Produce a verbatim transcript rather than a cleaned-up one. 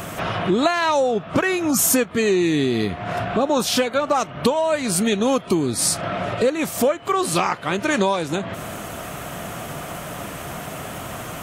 Léo Príncipe. Vamos chegando a dois minutos. Ele foi cruzar cá entre nós, né?